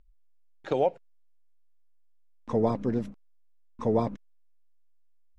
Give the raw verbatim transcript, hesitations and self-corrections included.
Co-op. Cooperative. Co-op.